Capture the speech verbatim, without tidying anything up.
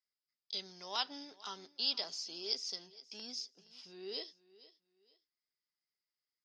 Im Norden am Edersee sind dies Vö